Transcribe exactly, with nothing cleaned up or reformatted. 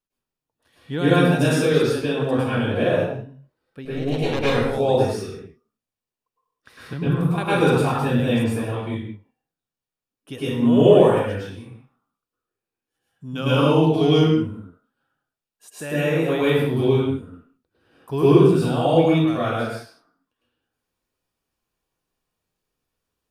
You don't, you don't have to necessarily spend more time in bed, but you, but you can get better quality sleep. Number five of the top ten things that help you get, get more energy. No, no gluten. Stay away from gluten. Gluten is an all wheat product.